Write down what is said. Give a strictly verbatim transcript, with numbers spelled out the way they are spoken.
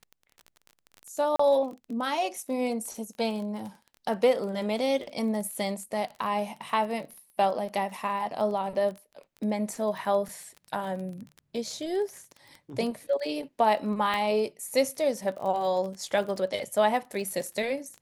So, my experience has been a bit limited in the sense that I haven't felt like I've had a lot of mental health um, issues, Mhm. thankfully, but my sisters have all struggled with it. So, I have three sisters.